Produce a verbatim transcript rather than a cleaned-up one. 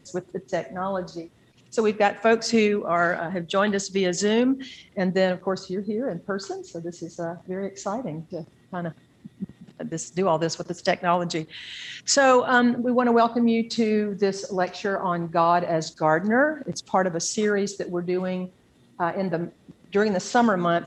with the technology. So we've got folks who are uh, have joined us via Zoom, and then of course you're here in person. So this is uh, very exciting to kind of this do all this with this technology. So um, we want to welcome you to this lecture on God as Gardener. It's part of a series that we're doing uh, in the during the summer month